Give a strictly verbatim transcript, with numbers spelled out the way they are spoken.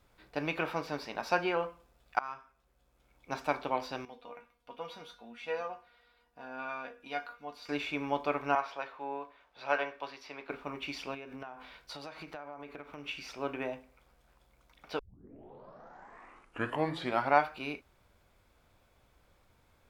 Ten mikrofon jsem si nasadil a nastartoval jsem motor. Potom jsem zkoušel, jak moc slyším motor v náslechu vzhledem k pozici mikrofonu číslo jedna, co zachytává mikrofon číslo dvě. Co... Ke konci nahrávky